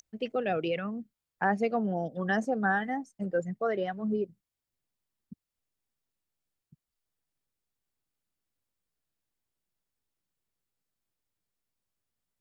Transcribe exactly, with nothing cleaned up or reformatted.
Atlántico lo abrieron hace como unas semanas, entonces podríamos ir.